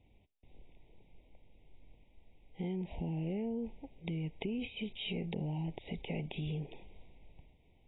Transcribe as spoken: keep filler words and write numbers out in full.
эн эф эл две тысячи двадцать один